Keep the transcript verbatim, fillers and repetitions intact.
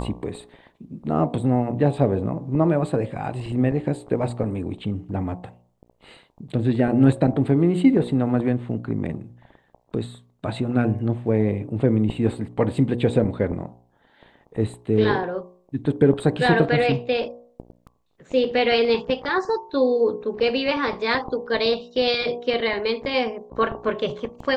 sí, pues, no, pues no, ya sabes, ¿no? No me vas a dejar, y si me dejas, te vas conmigo y chin, la matan. Entonces ya no es tanto un feminicidio, sino más bien fue un crimen, pues, pasional, no fue un feminicidio por el simple hecho de ser mujer, ¿no? Este, Claro, entonces, pero pues aquí se claro, trata pero así. este, sí, pero en este caso, tú, tú que vives allá, ¿tú crees que, que realmente, por, porque es que fue